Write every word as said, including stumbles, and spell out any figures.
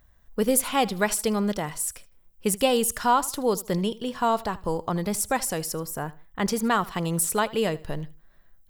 With his head resting on the desk, his gaze cast towards the neatly halved apple on an espresso saucer and his mouth hanging slightly open,